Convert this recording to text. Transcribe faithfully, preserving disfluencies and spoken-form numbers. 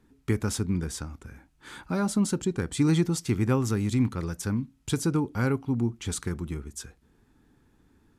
sedmdesáté páté A já jsem se při té příležitosti vydal za Jiřím Kadlecem, předsedou Aeroklubu České Budějovice.